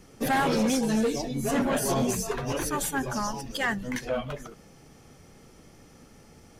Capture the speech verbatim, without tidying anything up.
Phare du Midi, zéro six, cent cinquante Cannes